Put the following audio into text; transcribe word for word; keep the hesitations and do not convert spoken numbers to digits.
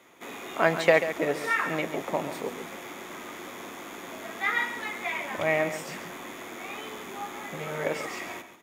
uncheck this nipple console. Lanced. And the rest.